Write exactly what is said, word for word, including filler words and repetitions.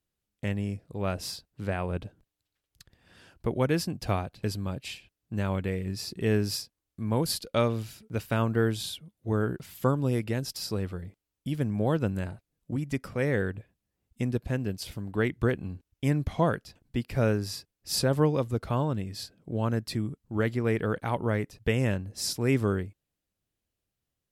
any less valid. But what isn't taught as much nowadays is most of the founders were firmly against slavery. Even more than that, we declared independence from Great Britain in part because several of the colonies wanted to regulate or outright ban slavery.